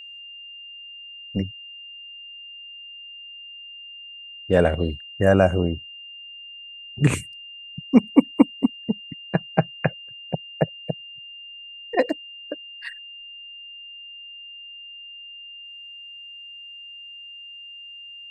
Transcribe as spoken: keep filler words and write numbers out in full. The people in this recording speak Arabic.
يا لهوي يا لهوي.